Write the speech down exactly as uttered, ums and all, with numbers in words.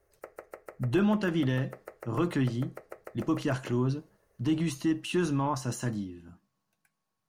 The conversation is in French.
De Montavillet, recueilli, les paupières closes, dégustait pieusement sa salive.